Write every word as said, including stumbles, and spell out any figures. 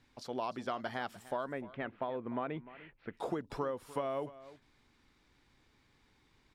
Also lobbies on behalf of Pharma, and you can't follow the money. It's a quid pro quo.